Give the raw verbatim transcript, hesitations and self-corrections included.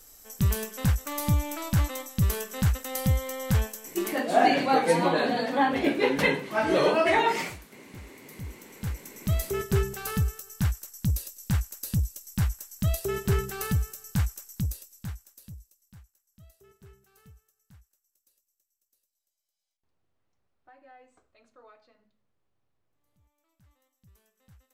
Bye guys, thanks for watching.